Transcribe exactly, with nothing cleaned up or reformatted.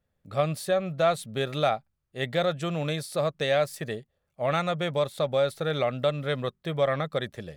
ଘନ୍‌ଶ୍ୟାମ୍ ଦାସ୍ ବିର୍ଲା ଏଗାର ଜୁନ୍ ଉଣେଇଶ ଶହ ତେୟାଶିରେ ଅଣାନବେ ବର୍ଷ ବୟସରେ ଲଣ୍ଡନରେ ମୃତ୍ୟୁବରଣ କରିଥିଲେ ।